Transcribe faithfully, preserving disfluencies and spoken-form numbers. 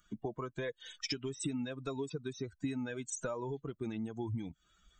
попри те, що досі не вдалося досягти навіть сталого припинення вогню.